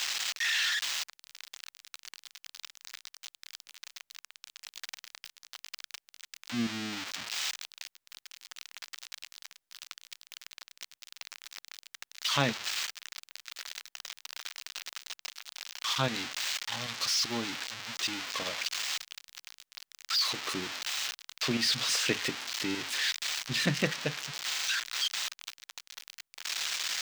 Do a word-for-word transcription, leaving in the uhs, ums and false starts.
うんうん。はい。はい。なんかすごい、なんていうか、すごく研ぎ澄まされてて